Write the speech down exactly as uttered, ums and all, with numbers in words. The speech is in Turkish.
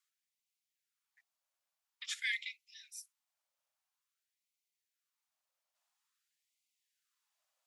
Hiç fark etmez.